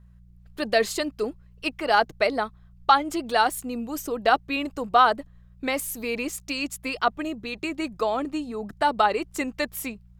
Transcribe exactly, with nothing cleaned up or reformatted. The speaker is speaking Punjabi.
ਪ੍ਰਦਰਸ਼ਨ ਤੋਂ ਇੱਕ ਰਾਤ ਪਹਿਲਾਂ ਪੰਜ ਗਲਾਸ ਨਿੰਬੂ ਸੋਡਾ ਪੀਣ ਤੋਂ ਬਾਅਦ ਮੈਂ ਸਵੇਰੇ ਸਟੇਜ 'ਤੇ ਆਪਣੇ ਬੇਟੇ ਦੇ ਗਾਉਣ ਦੀ ਯੋਗਤਾ ਬਾਰੇ ਚਿੰਤਤ ਸੀ।